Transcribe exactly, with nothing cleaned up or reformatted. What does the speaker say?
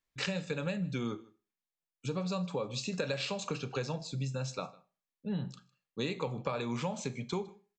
crée un phénomène de « j'ai pas besoin de toi », du style « tu as de la chance que je te présente ce business-là ». Hmm. Vous voyez, quand vous parlez aux gens, c'est plutôt